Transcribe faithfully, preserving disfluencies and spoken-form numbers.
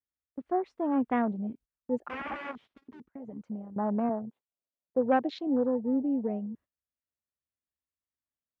The first thing I found in it was Aunt's shitty present to me on my marriage, the rubbishing little ruby ring.